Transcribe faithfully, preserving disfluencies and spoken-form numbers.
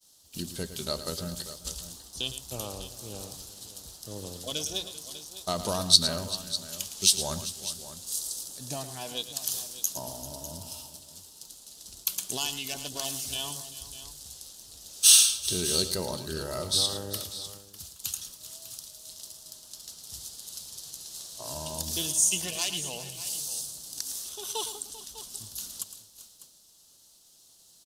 You picked it up, I think. See? Oh, yeah. Hold on. What is it? What is it? Uh, bronze nail. Just one. I don't have it. Aww. Line, you got the bronze nail? Did it like go under your house? Um. Dude, it's a secret hidey hole.